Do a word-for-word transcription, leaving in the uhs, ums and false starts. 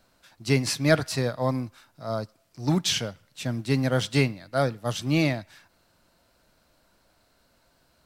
день смерти, он лучше, чем день рождения, да, или важнее.